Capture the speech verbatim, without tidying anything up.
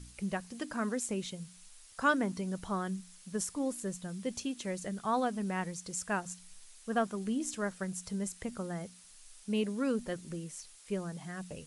conducted the conversation, commenting upon the school system, the teachers, and all other matters discussed, without the least reference to Miss Picolet, made Ruth, at least, feel unhappy.